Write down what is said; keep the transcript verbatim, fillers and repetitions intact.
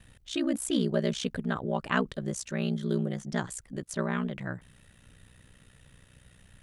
She would see whether she could not walk out of the strange luminous dusk that surrounded her.